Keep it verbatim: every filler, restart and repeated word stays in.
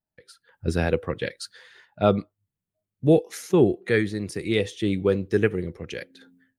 as a head of projects. Um, what thought goes into E S G when delivering a project?